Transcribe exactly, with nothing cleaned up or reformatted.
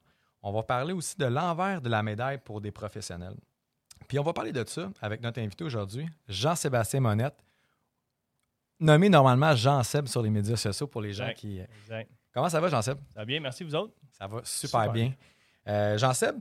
On va parler aussi de l'envers de la médaille pour des professionnels. Puis on va parler de ça avec notre invité aujourd'hui, Jean-Sébastien Monette, nommé normalement Jean-Seb sur les médias sociaux pour les gens exact, qui... Exact. Comment ça va, Jean-Seb? Ça va bien, merci vous autres. Ça va super, super bien. bien. Euh, Jean-Seb,